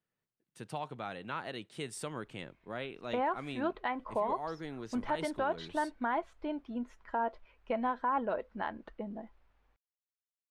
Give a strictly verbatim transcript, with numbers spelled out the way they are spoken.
to talk about it, not at a kid's summer camp, right? Like, er I mean, führt ein Korps und hat in Deutschland meist den Dienstgrad Generalleutnant inne.